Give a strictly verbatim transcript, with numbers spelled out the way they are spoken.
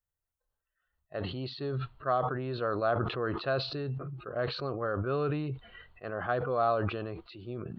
Adhesive properties are laboratory tested for excellent wearability and are hypoallergenic to humans.